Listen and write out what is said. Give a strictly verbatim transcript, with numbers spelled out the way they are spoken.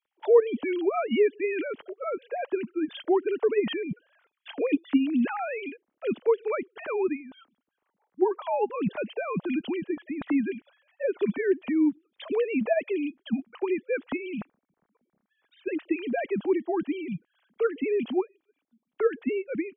According to uh, E S P N uh, stats and sports information, twenty-nine uh, sports like penalties were called on touchdowns in the twenty sixteen season as compared to twenty back in twenty fifteen, sixteen back in twenty fourteen, thirteen in twenty thirteen, I mean,